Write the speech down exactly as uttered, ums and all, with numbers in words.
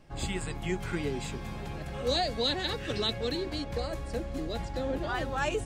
She is a new creation. What? What happened? Like, what do you mean God took you? What's going on? Why, why is